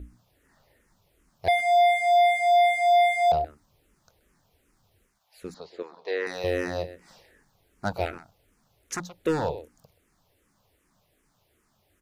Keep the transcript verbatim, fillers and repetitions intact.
そうそうそう。で、なんか、ちょっと、